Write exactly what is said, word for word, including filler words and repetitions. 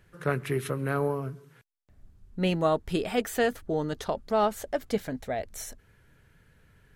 country from now on. Meanwhile, Pete Hegseth warned the top brass of different threats.